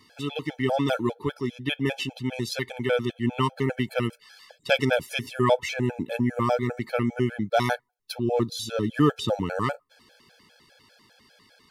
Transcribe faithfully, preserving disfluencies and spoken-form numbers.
as I'm looking beyond that real quickly, you did mention to me a second ago that you're not going to be kind of taking that fifth-year option and, and you are going to be kind of moving back towards uh, Europe somewhere, right?